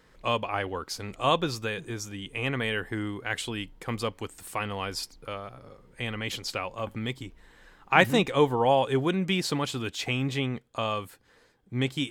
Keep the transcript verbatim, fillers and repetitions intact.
Ub Iwerks, and Ub is the is the animator who actually comes up with the finalized uh, animation style of Mickey. I mm-hmm. think overall it wouldn't be so much of the changing of Mickey